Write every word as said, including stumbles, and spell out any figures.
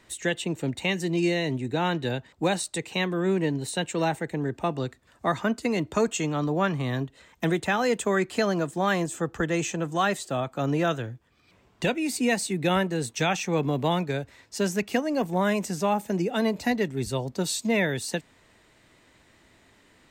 stretching from Tanzania and Uganda west to Cameroon and the Central African Republic, are hunting and poaching on the one hand, and retaliatory killing of lions for predation of livestock on the other. W C S Uganda's Joshua Mabonga says the killing of lions is often the unintended result of snares set